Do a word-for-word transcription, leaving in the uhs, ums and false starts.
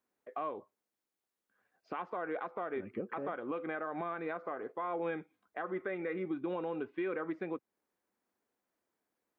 oh. So I started, I started, like, okay. I started looking at Armani. I started following everything that he was doing on the field every single